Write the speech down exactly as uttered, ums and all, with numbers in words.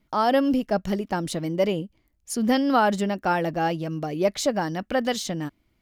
ಆರಂಭಿಕ ಫಲಿತಾಂಶವೆಂದರೆ ಸುಧನ್ವಾರ್ಜುನ ಕಾಳಗ ಎಂಬ ಯಕ್ಷಗಾನ ಪ್ರದರ್ಶನ.